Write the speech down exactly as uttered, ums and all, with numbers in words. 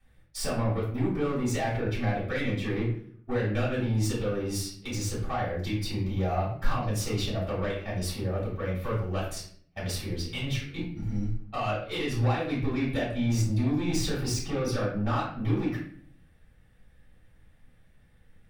someone with new abilities after a traumatic brain injury, where none of these abilities existed prior due to the uh, compensation of the right hemisphere of the brain for the left hemisphere's injury. Mm-hmm. Uh, it is widely believed that these newly surfaced skills are not newly